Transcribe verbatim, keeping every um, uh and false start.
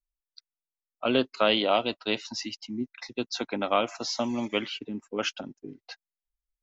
Alle drei Jahre treffen sich die Mitglieder zur Generalversammlung, welche den Vorstand wählt.